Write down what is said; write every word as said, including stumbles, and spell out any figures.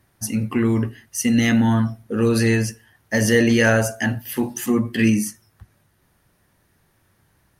include cinnamon, roses, azaleas, and fruit trees.